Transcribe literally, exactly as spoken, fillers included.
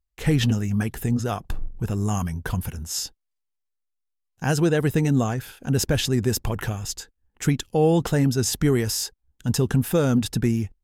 occasionally make things up with alarming confidence. As with everything in life, and especially this podcast, treat all claims as spurious until confirmed to be